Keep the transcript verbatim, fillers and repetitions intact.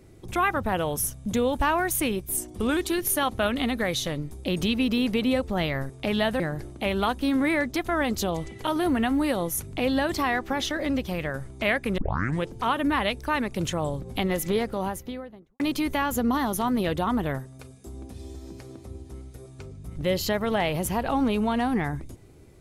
driver pedals, dual power seats, Bluetooth cell phone integration, a D V D video player, a leather, a locking rear differential, aluminum wheels, a low tire pressure indicator, air conditioning with automatic climate control, and this vehicle has fewer than twenty-two thousand miles on the odometer. This Chevrolet has had only one owner,